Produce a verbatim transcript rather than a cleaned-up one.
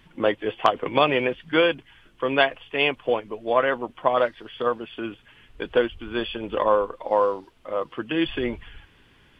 make this type of money. And it's good from that standpoint, but whatever products or services that those positions are, are uh, producing,